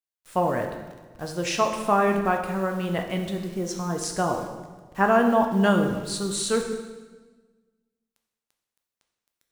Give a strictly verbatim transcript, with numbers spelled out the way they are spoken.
Forehead, as the shot fired by Karamina entered his high skull. Had I not known so certain